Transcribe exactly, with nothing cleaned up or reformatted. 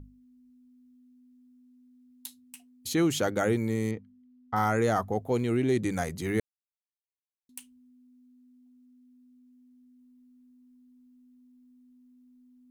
Shehu Shagari ni ààrẹ àkọ́kọ́ ní orílẹ̀-èdè Nàìjíríà.